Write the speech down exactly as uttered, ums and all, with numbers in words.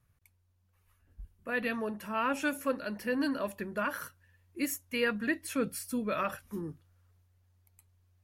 Bei der Montage von Antennen auf dem Dach ist der Blitzschutz zu beachten.